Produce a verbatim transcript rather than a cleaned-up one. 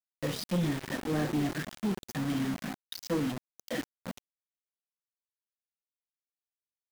understand that love never keeps a man from pursuing his destiny.